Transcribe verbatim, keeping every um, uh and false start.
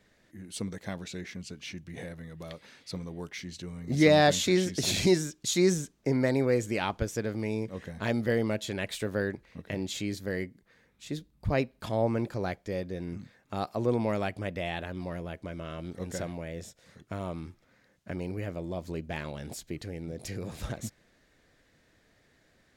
some of the conversations that she'd be having about some of the work she's doing. Yeah, she's she's, she's she's in many ways the opposite of me. Okay. I'm very much an extrovert, okay. and she's very she's quite calm and collected, and uh, a little more like my dad. I'm more like my mom in okay. some ways. Um, I mean, we have a lovely balance between the two of us.